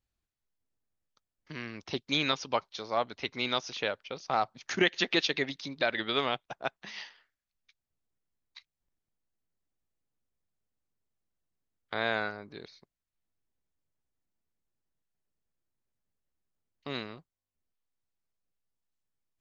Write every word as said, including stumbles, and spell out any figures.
Hmm, tekniği nasıl bakacağız abi? Tekniği nasıl şey yapacağız? Ha, kürek çeke çeke Vikingler gibi değil mi? He diyorsun. Hı.